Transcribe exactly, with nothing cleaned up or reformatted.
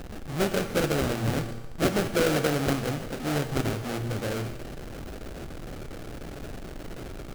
Muitas perdonan, muitas perdonan.